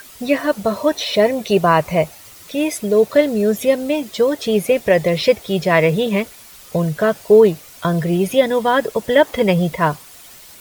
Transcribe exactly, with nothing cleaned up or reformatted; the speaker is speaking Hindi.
यह बहुत शर्म की बात है कि इस लोकल म्यूजियम में जो चीज़ें प्रदर्शित की जा रही हैं, उनका कोई अंग्रेजी अनुवाद उपलब्ध नहीं था।